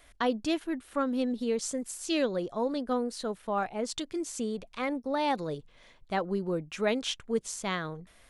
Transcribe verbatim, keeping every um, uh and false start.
I differed from him here sincerely, only going so far as to concede, and gladly, that we were drenched with sound.